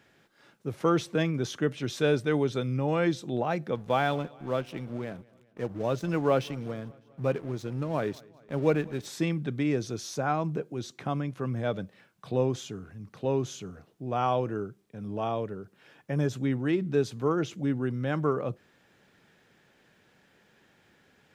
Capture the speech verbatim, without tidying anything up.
The first thing the Scripture says, there was a noise like a violent rushing wind. It wasn't a rushing wind, but it was a noise. And what it, it seemed to be is a sound that was coming from heaven, closer and closer, louder and louder. And as we read this verse, we remember a